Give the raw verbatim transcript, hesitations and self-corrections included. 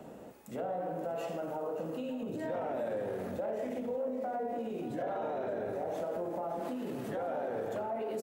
जय धृतराष्ट्र मंदावचन की जय, जय श्री गौर निताय की जय, जय श्री प्रभुपाद की जय, जय